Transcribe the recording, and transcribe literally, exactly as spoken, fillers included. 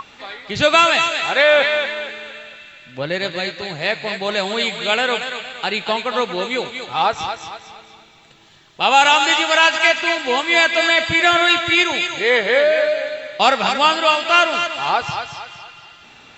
किसो गाँव है? अरे बोले रे भाई तू है कौन? बोले हूँ गड़ेरो अरे कौंकड़ो भोमियो। बाबा रामदेव जी महाराज के तू भोमियो है तो मैं पीरा रो पीरू और भगवान रो अवतार हूँ।